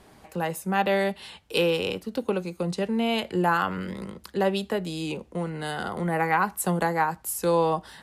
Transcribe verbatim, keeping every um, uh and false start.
Black Lives Matter e tutto quello che concerne la, la vita di un, una ragazza, un ragazzo